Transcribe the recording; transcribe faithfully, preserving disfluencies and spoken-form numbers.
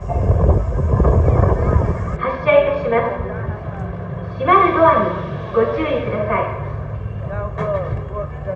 発車いたします。閉まるドアにご注意ください。